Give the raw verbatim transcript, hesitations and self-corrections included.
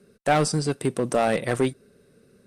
Thousands of people die every